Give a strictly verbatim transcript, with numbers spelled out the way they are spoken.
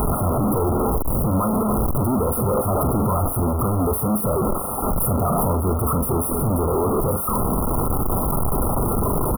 you might do this, but how can people actually bring this insight about all those differences into their workplace?